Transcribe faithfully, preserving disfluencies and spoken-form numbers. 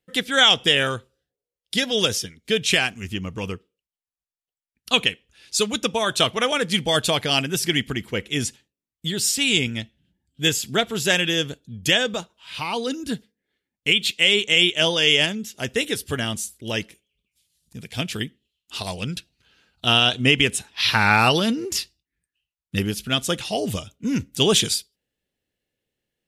if you're out there, give a listen. Good chatting with you, my brother. Okay, so with the bar talk, what I want to do bar talk on, and this is going to be pretty quick, is you're seeing this Representative Deb Haaland, H A A L A N. I think it's pronounced like the country, Holland. Uh, maybe it's Haaland. Maybe it's pronounced like Halva. Mm, delicious.